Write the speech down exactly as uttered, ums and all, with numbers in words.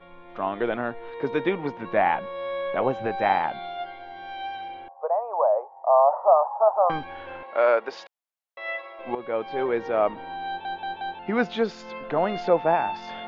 stronger than her. Because the dude was the dad. That was the dad. But anyway, uh, uh, the st we'll go to is, um, he was just going so fast.